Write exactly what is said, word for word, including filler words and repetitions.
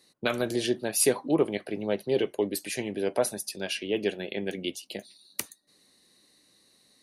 Нам надлежит на всех уровнях принимать меры по обеспечению безопасности нашей ядерной энергетики.